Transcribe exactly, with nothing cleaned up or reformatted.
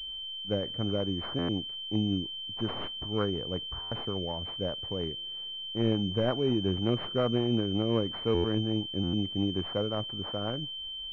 that comes out of your sink, and you just spray it, like pressure wash that plate. And that way there's no scrubbing, there's no like soap or anything, and then you can either set it off to the side,